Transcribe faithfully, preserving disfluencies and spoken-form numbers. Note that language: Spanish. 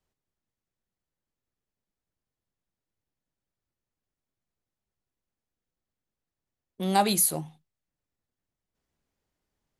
Un aviso.